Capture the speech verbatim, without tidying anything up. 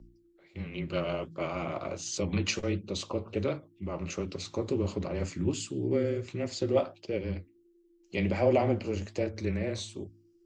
يعني بسبميت شوية تاسكات كده، بعمل شوية تاسكات وباخد عليها فلوس، وفي نفس الوقت آه، يعني بحاول أعمل بروجكتات لناس